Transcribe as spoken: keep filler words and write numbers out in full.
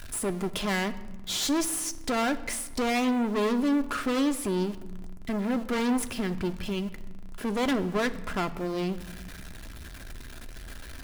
said the cat. "She's stark, staring, raving crazy, and her brains can't be pink, for they don't work properly."